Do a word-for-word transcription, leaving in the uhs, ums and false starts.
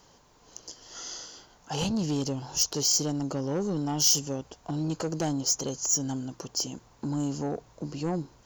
а я не верю что сиреноголовый у нас живет он никогда не встретится нам на пути мы его убьем